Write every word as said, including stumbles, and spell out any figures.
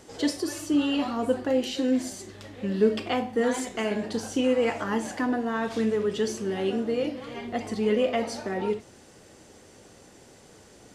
just to see how the patients look at this and to see their eyes come alive when they were just laying there. It really adds value.